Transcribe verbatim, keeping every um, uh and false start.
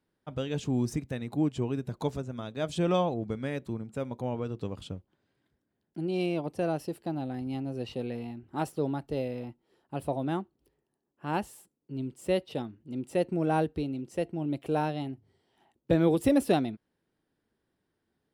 ברגע שהוא השיג את הניקוד, שהוא הוריד את הקוף הזה מהגב שלו, הוא באמת, הוא נמצא במקום הרבה יותר טוב עכשיו. אני רוצה להוסיף כאן על העניין הזה של האס לעומת אלפה רומאו. האס נמצאת שם, נמצאת מול אלפין, נמצאת מול מקלרן, במרוצים מסוימים.